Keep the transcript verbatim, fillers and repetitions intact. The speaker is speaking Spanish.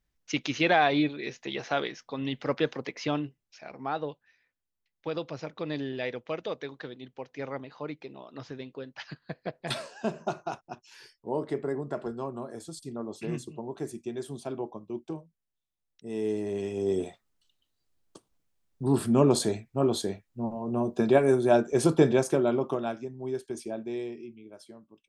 Si quisiera ir, este, ya sabes, con mi propia protección, o sea, armado, ¿puedo pasar con el aeropuerto o tengo que venir por tierra mejor y que no, no se den cuenta? Oh, qué pregunta. Pues no, no, eso sí no lo sé. Supongo que si tienes un salvoconducto, eh, uf, no lo sé, no lo sé. No, no, tendría, o sea, eso tendrías que hablarlo con alguien muy especial de inmigración, porque